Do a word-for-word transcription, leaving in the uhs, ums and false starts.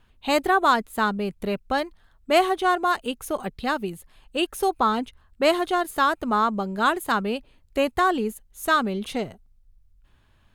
હૈદરાબાદ સામે ત્રેપન, બે હજારમાં એકસો અઠ્ઠાવીસ, એકસો પાંચ, બે હજાર સાતમાં બંગાળ સામે તેત્તાલીસ સામેલ છે.